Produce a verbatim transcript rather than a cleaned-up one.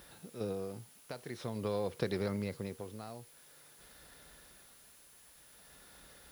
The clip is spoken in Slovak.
Tatry som do vtedy veľmi ako nepoznal.